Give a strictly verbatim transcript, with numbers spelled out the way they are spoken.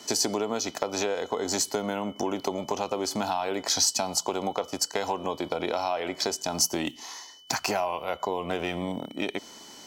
že si budeme říkat, že jako existujeme jenom kvůli tomu pořád, aby jsme hájili křesťansko-demokratické hodnoty tady a hájili křesťanství, tak já jako nevím,